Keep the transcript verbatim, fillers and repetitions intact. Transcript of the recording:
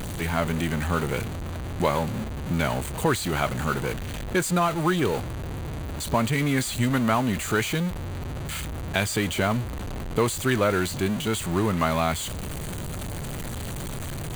You haven't even heard of it. Well, no, of course you haven't heard of it. It's not real. Spontaneous human malnutrition? S H M? Those three letters didn't just ruin my last